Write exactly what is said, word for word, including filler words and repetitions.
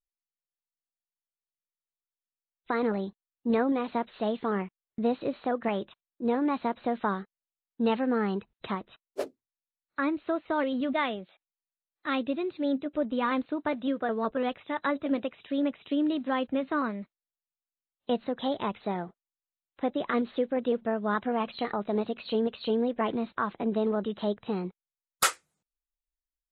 Finally, no mess up so far. This is so great. No mess up so far. Never mind, cut. I'm so sorry you guys. I didn't mean to put the I'm super duper whopper extra ultimate extreme extremely brightness on. It's okay X O. Put the I'm super duper whopper extra ultimate extreme extremely brightness off and then we'll do take ten.